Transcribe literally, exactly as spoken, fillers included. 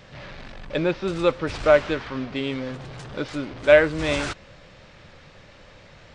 And this is the perspective from Demon. This is, there's me.